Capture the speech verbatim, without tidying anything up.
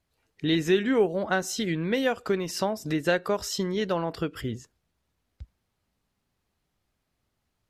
Les élus auront ainsi une meilleure connaissance des accords signés dans l'entreprise.